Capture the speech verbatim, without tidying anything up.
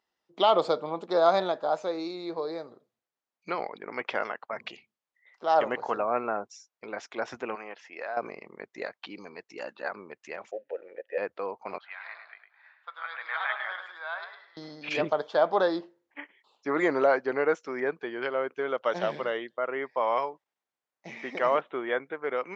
Claro, o sea, tú no te quedabas en la casa ahí jodiendo. No, yo no me quedaba en la ¿para qué? Yo Claro, me pues sí. colaba en las en las clases de la universidad, me metía aquí, me metía allá, me metía en fútbol, me metía de todo, conocía gente, O sea, te no tenía metías a nada que la universidad y, y a ver. parchar por ahí. Sí, porque no la yo no era estudiante, yo solamente me la pasaba por ahí para arriba y para abajo, picaba estudiante, pero, mm,